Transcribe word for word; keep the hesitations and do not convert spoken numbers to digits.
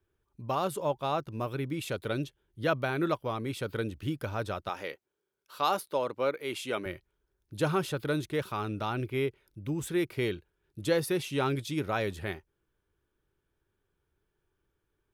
بعض اوقات مغربی شطرنج یا بین الاقوامی شطرنج بھی کہا جاتا ہے، خاص طور پر ایشیا میں، جہاں شطرنج کے خاندان کے دوسرے کھیل جیسے شطرنجی رائج ہیں۔